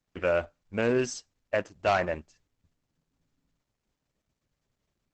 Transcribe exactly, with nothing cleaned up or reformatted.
Meuse et Dinant.